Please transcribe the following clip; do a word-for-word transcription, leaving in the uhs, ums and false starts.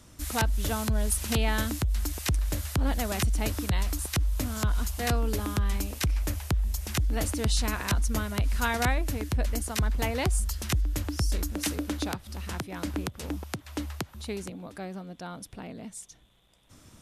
club genres here. I don't know where to take you next. Uh, I feel like let's do a shout out to my mate Cairo, who put this on my playlist. Super, super chuffed to have young people choosing what goes on the dance playlist.